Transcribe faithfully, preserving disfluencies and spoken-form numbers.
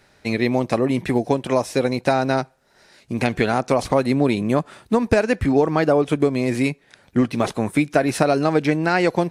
In rimonta all'Olimpico contro la Salernitana. In campionato la squadra di Mourinho non perde più ormai da oltre due mesi. L'ultima sconfitta risale al nove gennaio contro